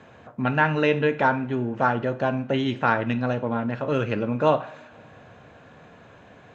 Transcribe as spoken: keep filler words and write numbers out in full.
มานั่งเล่นด้วยกันอยู่ฝ่ายเดียวกันตีอีกฝ่ายหนึ่งอะไรประมาณเนี้ยครับเออเห็นแล้วมันก็